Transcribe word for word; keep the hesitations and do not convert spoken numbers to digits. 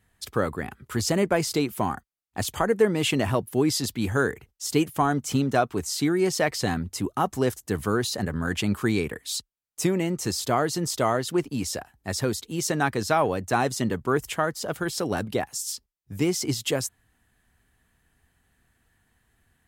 program, presented by State Farm. As part of their mission to help voices be heard, State Farm teamed up with SiriusXM to uplift diverse and emerging creators. Tune in to Stars and Stars with Issa, as host Issa Nakazawa dives into birth charts of her celeb guests. This is just...